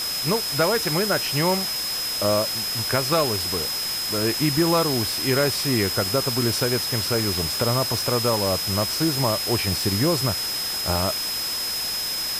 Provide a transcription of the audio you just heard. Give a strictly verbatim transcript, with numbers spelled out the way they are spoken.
Ну, давайте мы начнем, э, казалось бы, и Беларусь, и Россия когда-то были Советским Союзом. Страна пострадала от нацизма очень серьезно.